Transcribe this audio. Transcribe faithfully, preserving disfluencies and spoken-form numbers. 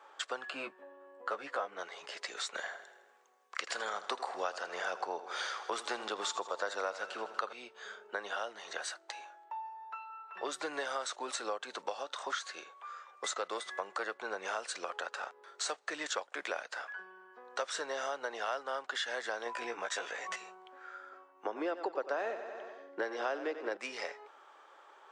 बचपन की कभी कामना नहीं की थी उसने। कितना दुख हुआ था नेहा को उस दिन जब उसको पता चला था कि वो कभी ननिहाल नहीं जा सकती। उस दिन नेहा स्कूल से लौटी तो बहुत खुश थी। उसका दोस्त पंकज अपने ननिहाल से लौटा था, सबके लिए चॉकलेट लाया था। तब से नेहा ननिहाल नाम के शहर जाने के लिए मचल रही थी। मम्मी आपको पता है ननिहाल में एक नदी है,